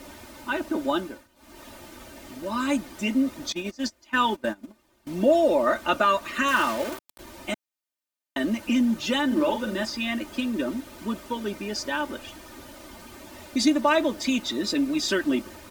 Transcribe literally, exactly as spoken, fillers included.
I have to wonder, why didn't Jesus tell them more about how and in general the Messianic kingdom would fully be established? You see, the Bible teaches, and we certainly